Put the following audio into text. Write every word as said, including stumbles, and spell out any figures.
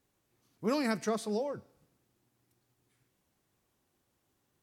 We don't even have to trust the Lord.